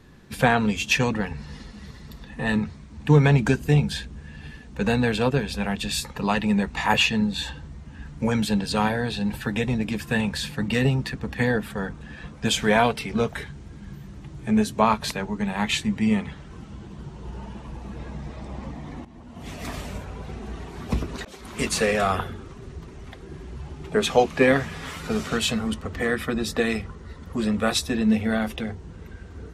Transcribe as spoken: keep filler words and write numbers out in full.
families, children, and doing many good things. But then there's others that are just delighting in their passions, whims and desires, and forgetting to give thanks, forgetting to prepare for this reality. Look, in this box that we're going to actually be in. It's a, uh, there's hope there for the person who's prepared for this day, who's invested in the hereafter.